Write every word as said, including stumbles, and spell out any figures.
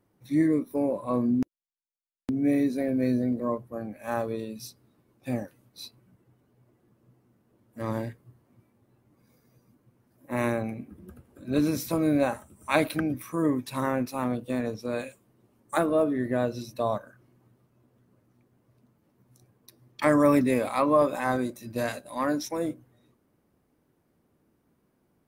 beautiful, um, amazing, amazing girlfriend, Abby's parents. Alright? And this is something that I can prove time and time again, is that I love your guys' daughter. I really do. I love Abby to death. Honestly,